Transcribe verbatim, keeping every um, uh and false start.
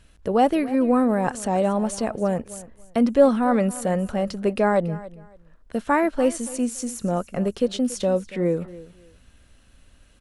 The weather grew warmer outside almost at once, and Bill Harmon's son planted the garden. The fireplaces ceased to smoke, and the kitchen stove grew.